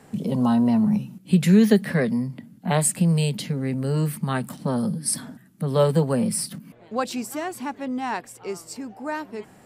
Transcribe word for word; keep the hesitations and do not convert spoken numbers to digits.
in my memory. He drew the curtain, asking me to remove my clothes below the waist. What she says happened next is too graphic